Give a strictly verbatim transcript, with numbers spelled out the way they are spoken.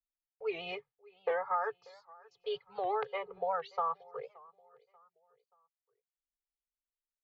We, their hearts, speak more and more softly.